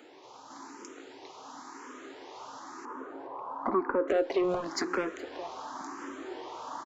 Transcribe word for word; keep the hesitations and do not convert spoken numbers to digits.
Три кота, три мультика.